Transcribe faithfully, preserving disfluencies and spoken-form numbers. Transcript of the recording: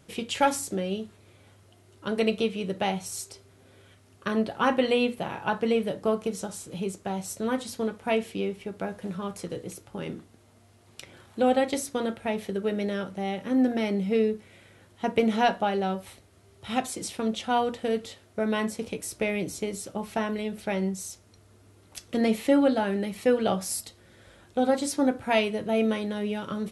If you trust me, I'm going to give you the best. And I believe that. I believe that God gives us his best. And I just want to pray for you if you're brokenhearted at this point. Lord, I just want to pray for the women out there and the men who have been hurt by love. Perhaps it's from childhood, romantic experiences, or family and friends. And they feel alone, they feel lost. Lord, I just want to pray that they may know your unfailing